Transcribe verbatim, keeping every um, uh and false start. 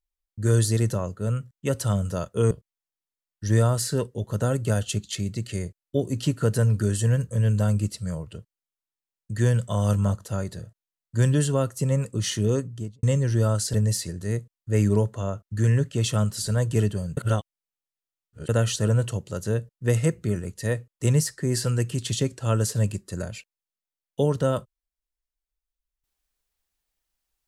Gözleri dalgın, yatağında öldü. Rüyası o kadar gerçekçiydi ki o iki kadın gözünün önünden gitmiyordu. Gün ağarmaktaydı. Gündüz vaktinin ışığı gecenin rüyasını sildi ve Europa günlük yaşantısına geri döndü. Arkadaşlarını topladı ve hep birlikte deniz kıyısındaki çiçek tarlasına gittiler. Orada